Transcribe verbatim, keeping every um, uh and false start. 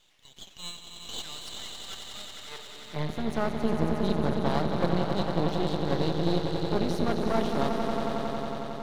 ऐसा साथ की ज़िंदगी बर्बाद करने की कोशिश करेगी और इस मत का शौक